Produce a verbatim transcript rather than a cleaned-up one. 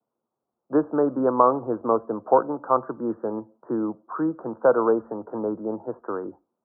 This may be among his most important contribution to pre-Confederation Canadian history.